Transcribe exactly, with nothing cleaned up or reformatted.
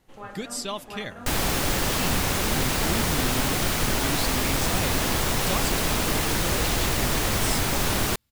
Good self-care.